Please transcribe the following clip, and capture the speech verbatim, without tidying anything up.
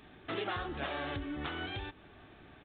Mountain.